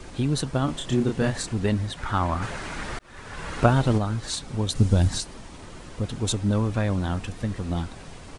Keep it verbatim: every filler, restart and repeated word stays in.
He was about to do the best within his power. Bad, alas, was the best, but it was of no avail now to think of that.